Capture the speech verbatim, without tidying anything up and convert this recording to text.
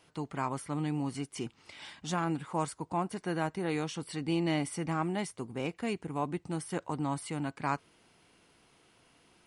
u pravoslavnoj muzici. Žanr horskog koncerta datira još od sredine sedamnaestog veka i prvobitno se odnosio na kratko